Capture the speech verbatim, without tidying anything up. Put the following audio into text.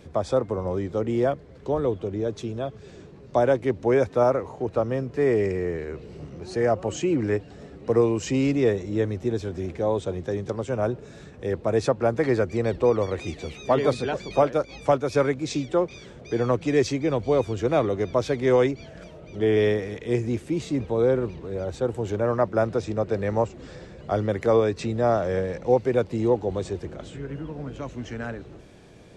pasar por una auditoría con la autoridad china para que pueda estar justamente, eh, sea posible producir y, y emitir el certificado sanitario internacional eh, para esa planta que ya tiene todos los registros. Falta, falta, falta ese requisito, pero no quiere decir que no pueda funcionar. Lo que pasa es que hoy eh, es difícil poder eh, hacer funcionar una planta si no tenemos al mercado de China eh, operativo, como es este caso. ¿El frigorífico comenzó a funcionar?